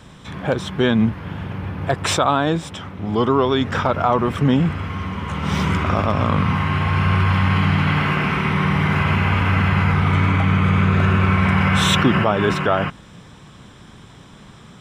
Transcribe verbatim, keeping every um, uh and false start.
has been excised, literally cut out of me. Um, scoot by this guy.